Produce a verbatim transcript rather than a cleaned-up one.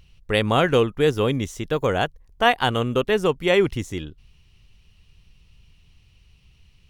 প্ৰেমাৰ দলটোৱে জয় নিশ্চিত কৰাত তাই আনন্দতে জঁপিয়াই উঠিছিল